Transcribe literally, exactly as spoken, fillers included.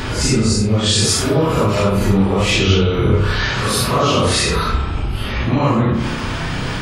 Сильно занимаешься спортом, там, вообще же просто поражал всех. Может быть,